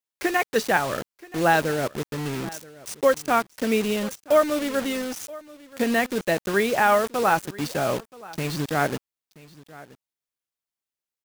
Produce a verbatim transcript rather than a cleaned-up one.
Connect the Shower. Lather up with the news, sports talk, comedians, or movie reviews. Connect with that three-hour philosophy show. Change the driving.